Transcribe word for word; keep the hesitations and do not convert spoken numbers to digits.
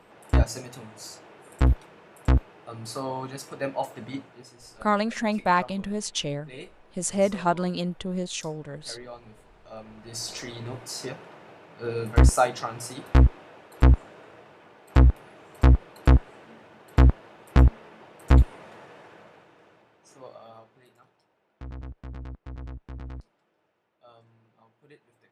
yeah, semitones. Um, so just put them off the beat. This is, uh, Carling shrank back into his chair, play. his head so huddling into his shoulders. Carry on with um, these three notes here, uh, very psytrancey. So uh, I'll play it now. Um, I'll put it with the